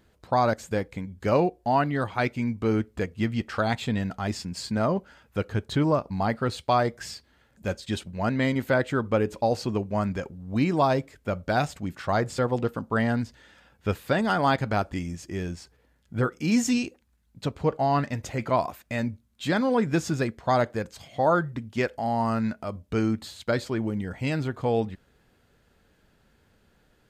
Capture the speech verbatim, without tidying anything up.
products that can go on your hiking boot that give you traction in ice and snow. The Kahtoola Microspikes, that's just one manufacturer, but it's also the one that we like the best. We've tried several different brands. The thing I like about these is they're easy to put on and take off. And generally, this is a product that's hard to get on a boot, especially when your hands are cold.